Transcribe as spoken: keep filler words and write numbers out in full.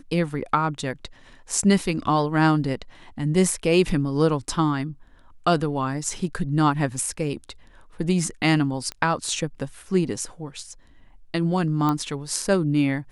every object, sniffing all around it, and this gave him a little time. Otherwise he could not have escaped, for these animals outstripped the fleetest horse, and one monster was so near